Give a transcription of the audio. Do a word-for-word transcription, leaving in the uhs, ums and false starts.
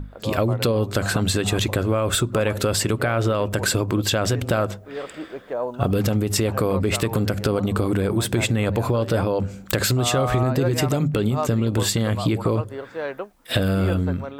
auto, tak jsem si začal říkat, wow, super, jak to asi dokázal, tak se ho budu třeba zeptat. A byly tam věci jako, běžte kontaktovat někoho, kdo je úspěšný a pochvalte ho. Tak jsem začal všechny ty věci tam plnit, tam byly prostě nějaký jako um,